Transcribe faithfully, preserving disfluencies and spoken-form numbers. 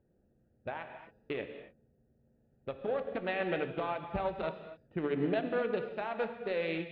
That's it. The fourth commandment of God tells us to remember the Sabbath day